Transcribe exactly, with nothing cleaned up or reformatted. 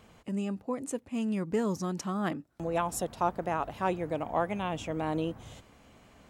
and the importance of paying your bills on time. We also talk about how you're going to organize your money.